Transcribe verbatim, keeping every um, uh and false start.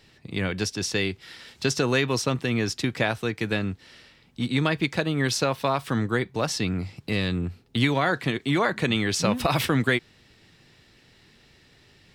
You know, just to say, just to label something as too Catholic, then you, you might be cutting yourself off from great blessing. In you are you are cutting yourself mm-hmm. off from great.